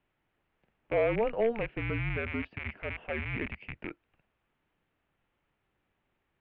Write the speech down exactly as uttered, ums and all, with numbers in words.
I want all my family members to become highly educated.